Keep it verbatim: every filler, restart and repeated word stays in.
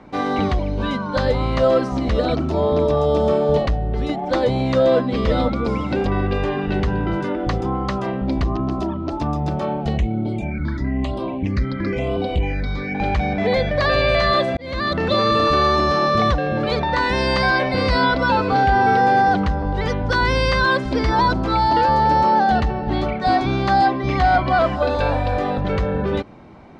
Vita hiyo si yako, vita hiyo ni ya Mungu. Vita hiyo si yako, vita hiyo ni ya Baba. Vita hiyo si yako, vita hiyo ni ya Baba.